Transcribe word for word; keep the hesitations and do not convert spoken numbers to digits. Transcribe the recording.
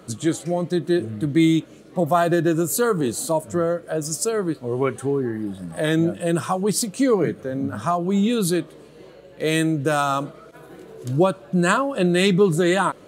Just wanted it mm-hmm. to be provided as a service, software as a service. Or what tool you're using. And, yeah. and how we secure it and how we use it. And um, what now enables A I